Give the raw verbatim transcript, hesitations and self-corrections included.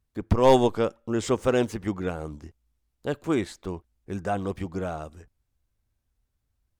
che provoca le sofferenze più grandi. E questo è il danno più grave.